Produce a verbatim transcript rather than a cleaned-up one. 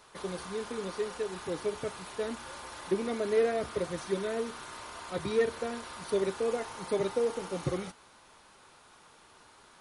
reconocimiento de inocencia del profesor Pakistán de una manera profesional, abierta y sobre todo, y sobre todo con compromiso.